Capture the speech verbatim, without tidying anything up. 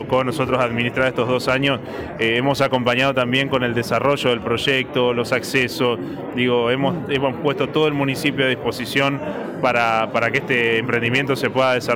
Con nosotros administrar estos dos años, eh, hemos acompañado también con el desarrollo del proyecto, los accesos, digo, hemos, hemos puesto todo el municipio a disposición para, para que este emprendimiento se pueda desarrollar.